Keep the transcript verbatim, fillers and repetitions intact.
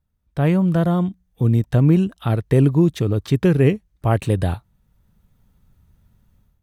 ᱛᱟᱭᱚᱢ ᱫᱟᱨᱟᱢ ᱩᱱᱤ ᱛᱟᱢᱤᱞ ᱟᱨ ᱛᱮᱞᱮᱜᱩ ᱪᱚᱞᱚᱛ ᱪᱤᱛᱟᱹᱨ ᱨᱮᱭ ᱯᱟᱴᱷ ᱞᱮᱫᱟ ᱾